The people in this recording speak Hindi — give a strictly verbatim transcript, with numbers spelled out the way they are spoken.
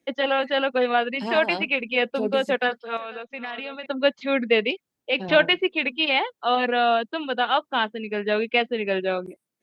चलो चलो कोई बात नहीं, हाँ छोटी हाँ, सी खिड़की है, छोटी तुमको सी। छोटा सिनारियो में तुमको छूट दे दी। एक हाँ छोटी सी खिड़की है और अ, तुम बताओ अब कहाँ से निकल जाओगे, कैसे निकल जाओगे?